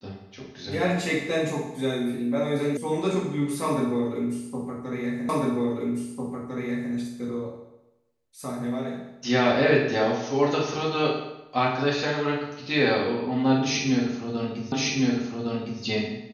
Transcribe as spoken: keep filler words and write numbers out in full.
Da çok güzel. Gerçekten çok güzel bir film. Ben o yüzden sonunda çok duygusaldır bu arada ölümsüz topraklara yerken. Saldır bu arada ölümsüz topraklara yelkenleştikleri o sahne var ya. Ya evet ya F- orada Frodo arkadaşlarını bırakıp gidiyor ya. O- Onlar düşünmüyordu Frodo'nun gideceğini. Düşünmüyordu Frodo'nun gideceğini.